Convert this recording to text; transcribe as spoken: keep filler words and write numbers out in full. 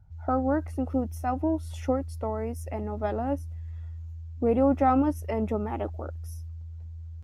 Her works include several short stories and novellas, radio dramas, and dramatic works.